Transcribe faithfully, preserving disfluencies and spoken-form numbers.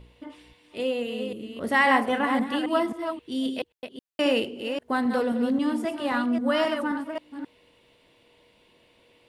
eh, o sea, las guerras antiguas, y eh, eh, cuando los niños se quedan huérfanos,